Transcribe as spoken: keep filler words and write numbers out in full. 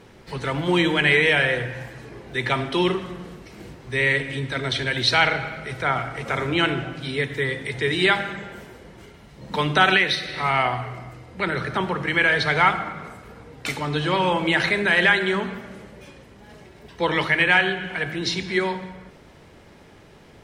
Otra muy buena idea de, de Camtur, de internacionalizar esta, esta reunión y este, este día. Contarles a, bueno, los que están por primera vez acá, que cuando yo hago mi agenda del año, por lo general, al principio